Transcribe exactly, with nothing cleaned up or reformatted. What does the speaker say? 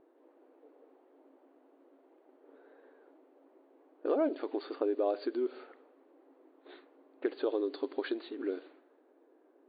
Et voilà, une fois qu'on se sera débarrassé d'eux, quelle sera notre prochaine cible?